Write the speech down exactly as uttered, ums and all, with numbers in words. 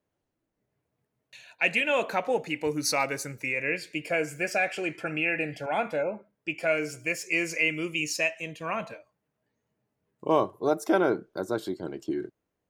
I do know a couple of people who saw this in theaters because this actually premiered in Toronto because this is a movie set in Toronto. Oh, well, that's kind of, that's actually kind of cute.